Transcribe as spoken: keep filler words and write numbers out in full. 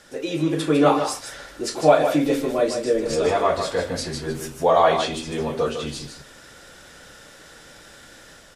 Even between us, there's quite a few different ways of doing it. So we have our discrepancies with what I choose to do and what Dodge chooses.